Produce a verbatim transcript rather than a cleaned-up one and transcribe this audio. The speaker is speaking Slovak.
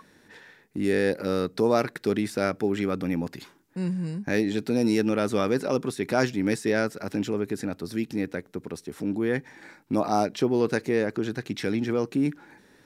je tovar, ktorý sa používa do nemoty. Mm-hmm. Hej, že to nie je jednorázová vec, ale proste každý mesiac a ten človek, keď si na to zvykne, tak to proste funguje. No a čo bolo také, akože taký challenge veľký,